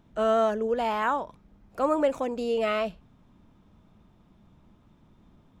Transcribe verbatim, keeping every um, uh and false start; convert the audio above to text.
เออรู้แล้วก็มึงเป็นคนดีไง